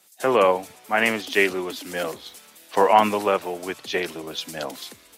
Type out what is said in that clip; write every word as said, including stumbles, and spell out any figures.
Hello, my name is J. Lewis Mills for On the Level with J. Lewis Mills.